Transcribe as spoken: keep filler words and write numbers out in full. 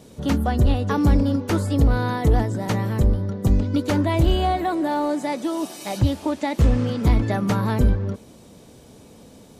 kimfanyeje ama ni mtusi mahali hadharani. Nikiangalia longa oza juu najikuta tumi na tamani.